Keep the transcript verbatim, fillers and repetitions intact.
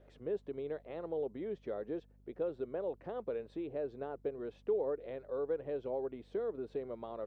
misdemeanor animal abuse charges because the mental competency has not been restored, and Irvin has already served the same amount of